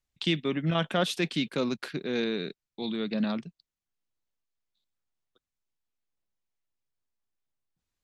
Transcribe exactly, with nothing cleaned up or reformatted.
Ki bölümler kaç dakikalık e, oluyor genelde?